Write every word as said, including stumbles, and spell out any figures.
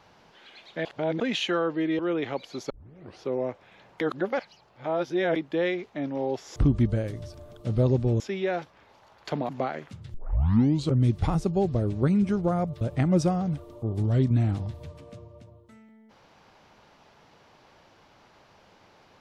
And uh, please share our video. It really helps us out. So, uh, goodbye. Uh, so yeah, day, and we'll poopy bags available. See ya tomorrow. Bye. Rules are made possible by Ranger Rob at Amazon right now.